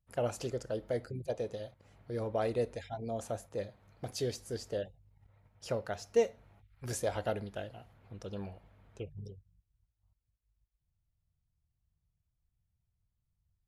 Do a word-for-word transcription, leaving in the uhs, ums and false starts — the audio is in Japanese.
ガラス器具とかいっぱい組み立てて、溶媒入れて反応させて、まあ、抽出して評価して物性測るみたいな、本当にもうっていう感じ。